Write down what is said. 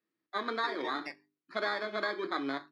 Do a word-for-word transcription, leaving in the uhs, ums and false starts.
อ้าวมันได้เหรอวะถ้าได้ถ้าได้กูทำนะ